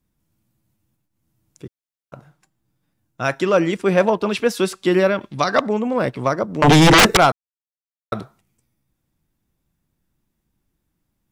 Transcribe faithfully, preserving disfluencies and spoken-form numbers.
Aquilo ali foi revoltando as pessoas, porque ele era vagabundo, moleque. Vagabundo. Letrado.